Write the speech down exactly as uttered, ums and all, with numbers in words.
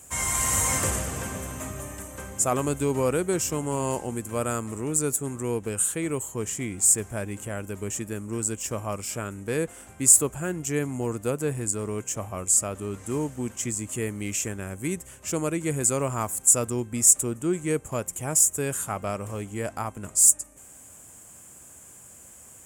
سلام دوباره به شما، امیدوارم روزتون رو به خیر و خوشی سپری کرده باشید. امروز چهارشنبه بیست و پنجم مرداد هزار و چهارصد و دو بود چیزی که میشنوید. شماره هزار و هفتصد و بیست و دو پادکست خبرهای ابناست.